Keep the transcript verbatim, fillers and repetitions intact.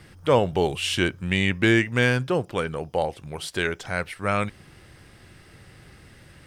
Don't bullshit me, big man. Don't play no Baltimore stereotypes round